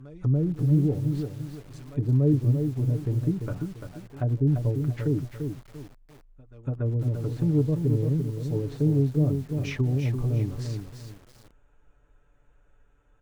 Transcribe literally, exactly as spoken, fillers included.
Amazing was, is amazing when I think deeper, had been told the truth, that there was not a single buccaneer or a single gun ashore on Columbus.